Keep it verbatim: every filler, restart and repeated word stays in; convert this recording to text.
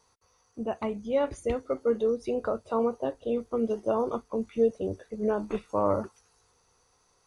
The idea of self-reproducing automata came from the dawn of computing, if not before.